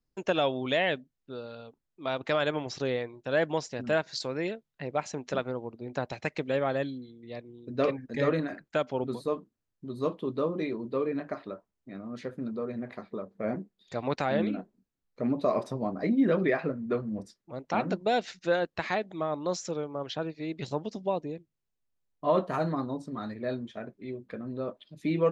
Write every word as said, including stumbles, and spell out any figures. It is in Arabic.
انت لو لاعب آه، ما بتكلم عن لعبه مصريه، يعني انت لاعب مصري مم. هتلعب في السعوديه هيبقى احسن من تلعب هنا برضه. انت هتحتك بلعيبه على الاقل يعني الدو... كان الدوري كان هناك بتلعب في اوروبا. بالظبط. بالظبط، والدوري والدوري هناك احلى. يعني انا شايف ان الدوري هناك احلى، فاهم؟ كمتعه يعني. ان كمتعة، آه طبعا اي دوري احلى من الدوري المصري. ما انت عندك فاهم؟ بقى في في اتحاد مع النصر مع مش عارف ايه بيخبطوا في بعض يعني. اه، اتعاد مع النصر مع الهلال مش عارف ايه والكلام ده في